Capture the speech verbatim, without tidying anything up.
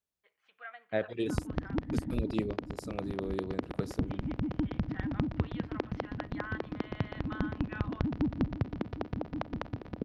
E sicuramente Eh, per il s stesso motivo stesso motivo io que per questo Sì, sì, sì, sì, ceh ma poi io sono appassionata di anime, manga, ho